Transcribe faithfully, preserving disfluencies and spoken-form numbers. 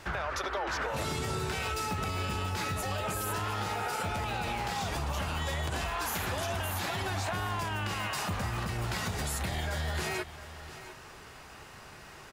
Now to the goal scorer.